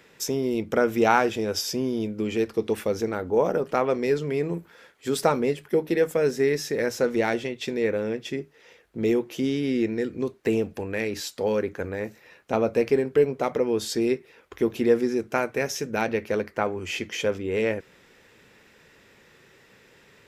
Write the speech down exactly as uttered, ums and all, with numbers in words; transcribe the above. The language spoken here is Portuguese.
Sim, para viagem assim, do jeito que eu tô fazendo agora, eu tava mesmo indo justamente porque eu queria fazer esse- essa viagem itinerante meio que ne- no tempo, né, histórica, né? Tava até querendo perguntar para você, porque eu queria visitar até a cidade aquela que tava o Chico Xavier.